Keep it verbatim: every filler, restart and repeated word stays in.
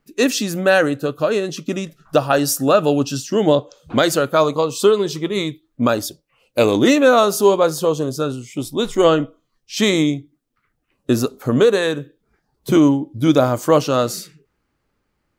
if she's married to a kohen, she could eat the highest level, which is truma, meiser akali kodesh. Certainly, she could eat meiser. She is permitted to do the hafrashas